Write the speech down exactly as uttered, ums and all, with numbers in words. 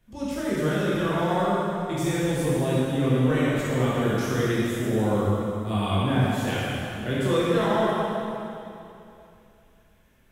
Well, it trades, right? Like there are examples of like, you know, the Rams going out there and trading for uh, Matthew Stafford, right? So like there are